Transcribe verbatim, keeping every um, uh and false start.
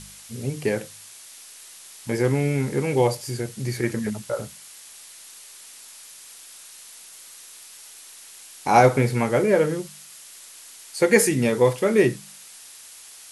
Nem quero. Mas eu não, eu não gosto disso, disso aí também, não, cara. Ah, eu conheço uma galera, viu? Só que assim, é igual eu te falei.